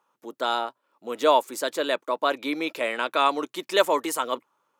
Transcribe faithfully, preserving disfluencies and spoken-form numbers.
पुता, म्हज्या ऑफिसाच्या लॅपटॉपार गेमी खेळनाका म्हूण कितले फावटीं सांगप